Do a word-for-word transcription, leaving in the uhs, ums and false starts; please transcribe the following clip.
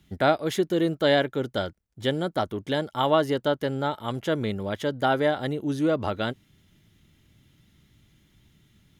घंटा अशे तरेन तयार करतात, जेन्ना तातूंतल्यान आवाज येता तेन्ना आमच्या मेंदवाच्या दाव्या आनी उजव्या भागांत